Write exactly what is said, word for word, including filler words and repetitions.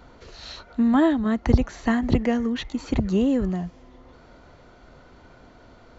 мама от александры галушки сергеевна